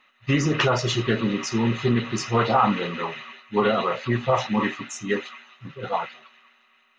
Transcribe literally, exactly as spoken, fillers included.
Diese klassische Definition findet bis heute Anwendung, wurde aber vielfach modifiziert und erweitert.